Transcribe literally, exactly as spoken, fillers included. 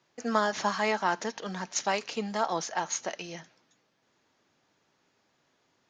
Mal verheiratet und hat zwei Kinder aus erster Ehe.